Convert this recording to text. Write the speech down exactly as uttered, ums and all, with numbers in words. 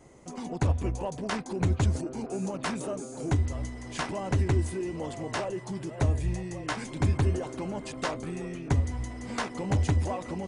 On t'appelle pas bourré comme tu veux, au moins dix ans gros. J'suis pas intéressé, moi j'm'en bats les couilles de ta vie, de tes délires, comment tu t'habilles, comment tu parles, comment